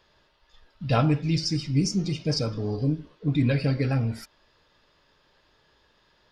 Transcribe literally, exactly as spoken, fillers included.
Damit ließ sich wesentlich besser bohren und die Löcher gelangen